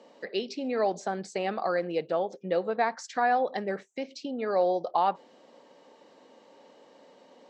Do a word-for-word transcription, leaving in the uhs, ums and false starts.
Their eighteen-year-old son, Sam, are in the adult Novavax trial, and their fifteen-year-old Ob